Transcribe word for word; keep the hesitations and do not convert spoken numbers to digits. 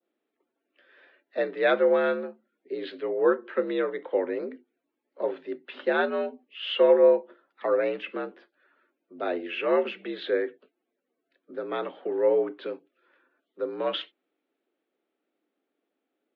And the other one is the world premiere recording of the piano solo arrangement by Georges Bizet, the man who wrote the most